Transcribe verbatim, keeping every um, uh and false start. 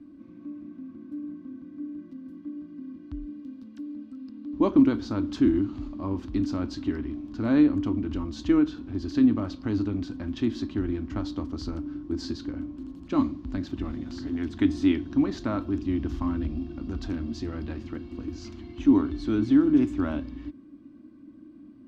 Welcome to episode two of Inside Security. Today I'm talking to John Stewart, who's a Senior Vice President and Chief Security and Trust Officer with Cisco. John, thanks for joining us. It's good to see you. Can we start with you defining the term zero-day threat, please? Sure. So a zero-day threat